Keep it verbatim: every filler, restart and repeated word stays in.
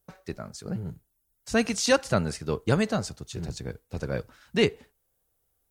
ってたんですよね、うん、対決し合ってたんですけどやめたんですよ途中で戦いを、うん、戦いをで